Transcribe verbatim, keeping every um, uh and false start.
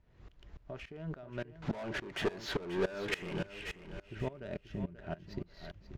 Australian government bond futures were well changed before the action in currencies.